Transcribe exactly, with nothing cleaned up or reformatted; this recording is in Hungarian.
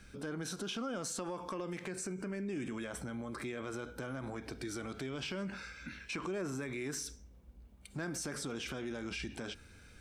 Természetesen olyan szavakkal, amiket szerintem egy nőgyógyász nem mond ki élvezettel, nem hogy te tizenöt évesen, és akkor ez az egész nem szexuális felvilágosítás.